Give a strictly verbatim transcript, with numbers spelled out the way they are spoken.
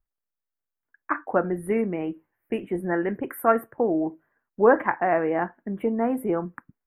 Aqua Misumi features an Olympic-sized pool, workout area and gymnasium.